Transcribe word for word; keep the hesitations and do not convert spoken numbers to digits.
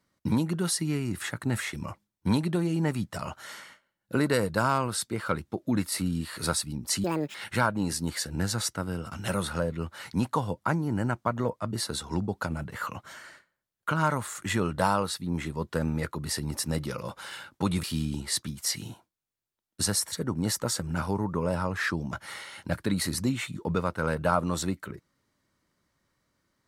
Nikdo si jej však nevšiml. Nikdo jej nevítal. Lidé dál spěchali po ulicích za svým cílem. Žádný z nich se nezastavil a nerozhlédl. Nikoho ani nenapadlo, aby se zhluboka nadechl. Klárov žil dál svým životem, jako by se nic nedělo. Podivý, spící. Ze středu města sem nahoru doléhal šum, na který si zdejší obyvatelé dávno zvykli.